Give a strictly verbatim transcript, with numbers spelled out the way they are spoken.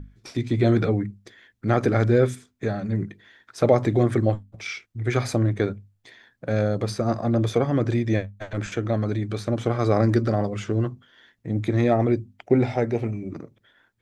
تكتيكي جامد قوي من ناحيه الاهداف يعني. سبعة اجوان في الماتش، مفيش احسن من كده. آه بس انا أنا بصراحه مدريد، يعني أنا بشجع مدريد، بس انا بصراحه زعلان جدا على برشلونه. يمكن هي عملت كل حاجه في